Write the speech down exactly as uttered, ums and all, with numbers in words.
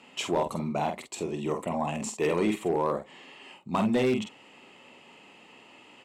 Welcome back to the York Alliance Daily for Monday,